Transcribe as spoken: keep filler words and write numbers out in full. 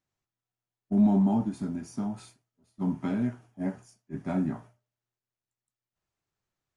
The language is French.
Au moment de sa naissance, son père, Herz, est taillant.